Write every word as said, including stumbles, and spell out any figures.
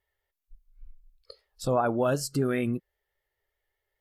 So I was doing